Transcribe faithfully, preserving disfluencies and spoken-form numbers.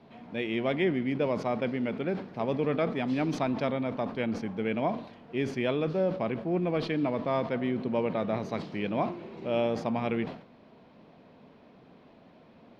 දැන් ඒ වගේ විවිධ වසාතැපීම් ඇතුළේ තවදුරටත් යම් යම් සංචරණ තත්ත්වයන් සිද්ධ වෙනවා. ඒ සියල්ලද පරිපූර්ණ වශයෙන් නවතා තැබිය යුතු බවට අදහසක් තියෙනවා. සමහර විට